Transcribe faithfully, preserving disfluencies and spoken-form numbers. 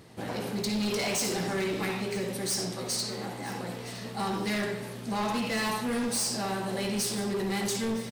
If we do need to exit in a hurry, it might be good for some folks to go out that way. Um, there are lobby bathrooms, uh, the ladies' room and the men's room.